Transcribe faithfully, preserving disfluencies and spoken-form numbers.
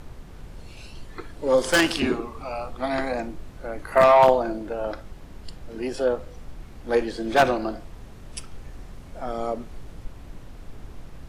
Well, thank you, uh, Gunnar and uh, Carl and uh, Lisa, ladies and gentlemen. Um,